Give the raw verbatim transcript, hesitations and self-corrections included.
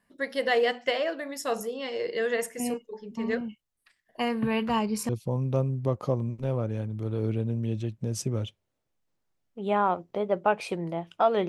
Porque daí até eu dormir sozinha, eu eu já esqueci um pouco, entendeu? É, é verdade. Isso Telefondan bir bakalım ne var yani böyle öğrenilmeyecek nesi var. Ya dede bak şimdi al